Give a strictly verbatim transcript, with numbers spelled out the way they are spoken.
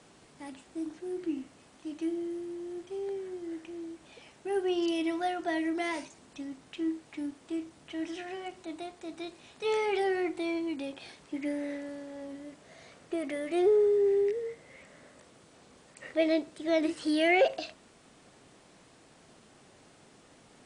That's the Ruby. Do, do, do, do. Ruby and a little better math. Do, do, do, do, do, do, do, do, do, do, do, do, do, do. Gonna, you gonna hear it?